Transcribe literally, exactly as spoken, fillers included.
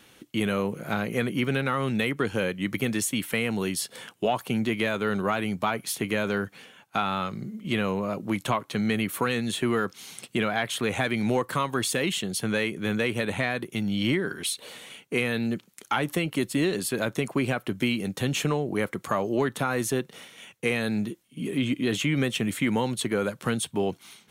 You know, uh, and even in our own neighborhood, you begin to see families walking together and riding bikes together. Um, you know, uh, we talked to many friends who are, you know, actually having more conversations than they than they had had in years. And I think it is. I think we have to be intentional. We have to prioritize it. And you, as you mentioned a few moments ago, that principle